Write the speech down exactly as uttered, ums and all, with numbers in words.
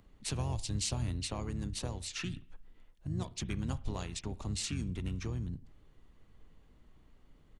of art and science are in themselves cheap, and not to be monopolized or consumed in enjoyment.